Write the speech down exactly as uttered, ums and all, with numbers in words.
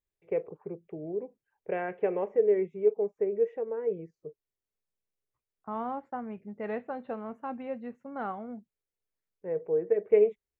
que é para o futuro, para que a nossa energia consiga chamar isso. Nossa, amiga, interessante, eu não sabia disso, não. É, pois é, porque a gente